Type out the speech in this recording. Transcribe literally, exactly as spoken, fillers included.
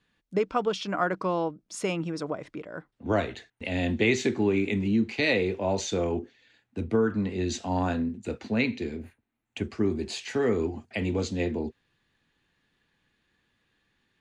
They published an article saying he was a wife beater. Right. And basically in the U K also, the burden is on the plaintiff to prove it's true, and he wasn't able.